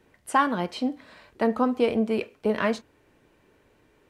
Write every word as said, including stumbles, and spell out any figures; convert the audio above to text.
Zahnrädchen, dann kommt ihr in die, den Einstellungen